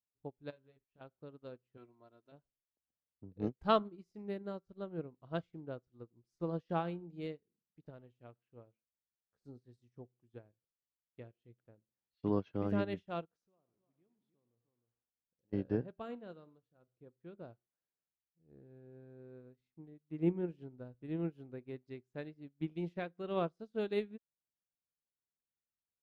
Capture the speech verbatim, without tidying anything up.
Popüler rap şarkıları da açıyorum arada. Hı E, hı. tam isimlerini hatırlamıyorum. Aha şimdi hatırladım. Sıla Şahin diye bir tane şarkıcı var. Kızın sesi çok güzel. Gerçekten. Bir, Sıla bir tane Şahin'in şarkısı var. Biliyor musun onu? E, neydi? hep aynı adamla şarkı yapıyor da. E, şimdi dilim ucunda. Dilim ucunda gelecek. Sen hiç bildiğin şarkıları varsa söyleyebilirsin.